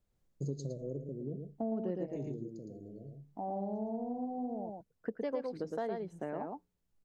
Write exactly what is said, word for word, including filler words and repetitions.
검색창가 어렵거든요. 어, 네네. 홈페이지 일단 아니에요. 어, 그때가 혹시 몇 살이셨어요?